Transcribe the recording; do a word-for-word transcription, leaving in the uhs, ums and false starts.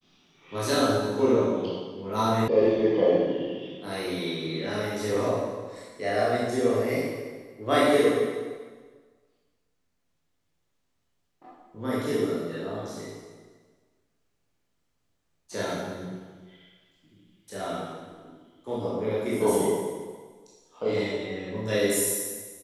まあ、じゃあ残るはもう、もうラーメン、大正解。はい、ラーメン二郎。いや、ラーメン二郎ね。うまいけどね。うまいけどなんだよな、マジで。じゃあ何じゃあ、今度は俺がクイズ出すね。どうぞ。はい。えー、問題です。